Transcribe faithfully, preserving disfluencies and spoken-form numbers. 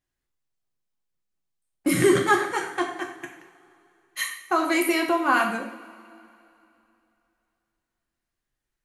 Talvez tenha tomado.